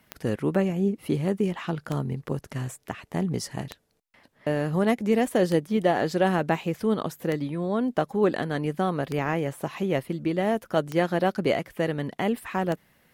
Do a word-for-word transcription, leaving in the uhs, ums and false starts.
دكتور ربيعي في هذه الحلقة من بودكاست تحت المجهر. هناك دراسة جديدة أجراها باحثون أستراليون تقول أن نظام الرعاية الصحية في البلاد قد يغرق بأكثر من ألف حالة